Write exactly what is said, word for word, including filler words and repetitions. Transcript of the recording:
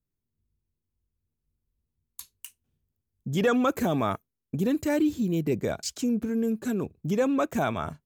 Gidan Makama gidan tarihi ne daga cikin birnin Kano. Gidan Makama